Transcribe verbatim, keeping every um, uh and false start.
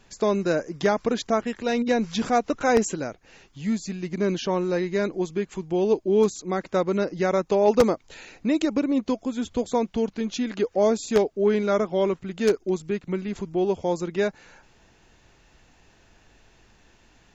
O'zbekistonda gapirish taqiqlangan jihati qaysilar? yuz yilligini nishonlagan o'zbek futboli o'z maktabini yarata oldimi? Nega bir ming to'qqiz yuz to'qson to'rtinchi yilgi Osiyo o'yinlari g'olibligi o'zbek milliy futboli hozirga